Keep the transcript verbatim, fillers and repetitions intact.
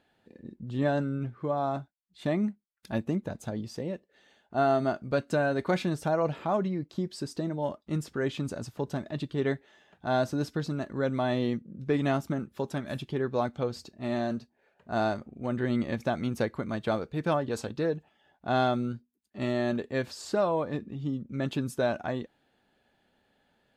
Jianhua Sheng. I think that's how you say it. Um, but uh, the question is titled, how do you keep sustainable inspirations as a full-time educator? Uh, so this person read my big announcement, full-time educator blog post, and uh, wondering if that means I quit my job at PayPal. Yes, I did. Um, and if so, it, he mentions that I